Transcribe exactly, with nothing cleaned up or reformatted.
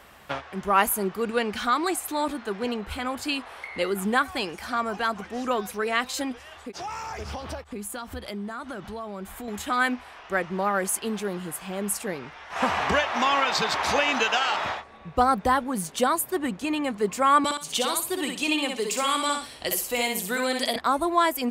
And Bryson Goodwin calmly slotted the winning penalty. There was nothing calm about the Bulldogs' reaction, who, who suffered another blow on full time, Brett Morris injuring his hamstring. Brett Morris has cleaned it up. But that was just the beginning of the drama, just the beginning of the drama, as fans ruined an otherwise